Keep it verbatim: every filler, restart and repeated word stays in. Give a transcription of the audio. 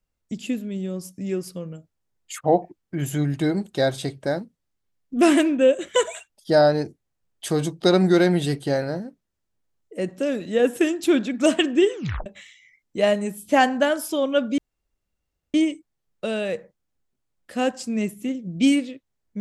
iki yüz milyon yıl sonra. Çok üzüldüm gerçekten. Ben de. Yani çocuklarım göremeyecek yani. E tabii ya, senin çocuklar değil mi? Yani senden sonra bir, bir, e, kaç nesil? Bir